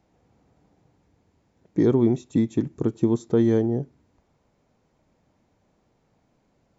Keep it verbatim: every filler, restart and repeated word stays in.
первый мститель противостояние